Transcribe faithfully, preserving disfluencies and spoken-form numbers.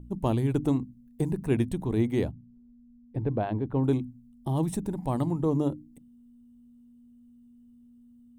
പലയിടത്തും എന്റെ ക്രെഡിറ്റ് കുറയുകയാ. എന്റെ ബാങ്ക് അക്കൗണ്ടിൽ ആവശ്യത്തിന് പണമുണ്ടോന്ന്